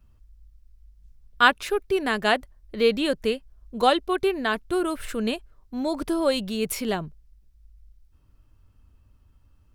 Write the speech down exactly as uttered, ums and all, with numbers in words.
আটষট্টি নাগাদ রেডিওতে গল্পটির নাট্যরূপ শুনে মুগ্ধ হয়ে গিয়েছিলাম।